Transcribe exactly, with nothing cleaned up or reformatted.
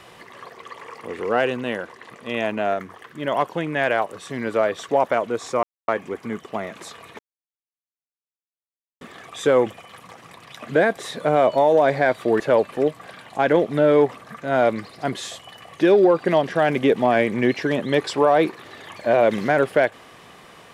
was right in there. And, um, you know, I'll clean that out as soon as I swap out this side with new plants. So, that's uh, all I have for you. It's helpful. I don't know, um, I'm still working on trying to get my nutrient mix right. Uh, matter of fact,